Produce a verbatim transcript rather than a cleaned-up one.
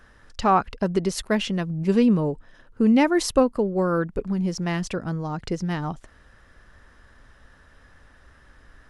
talked of the discretion of Grimaud, who never spoke a word but when his master unlocked his mouth.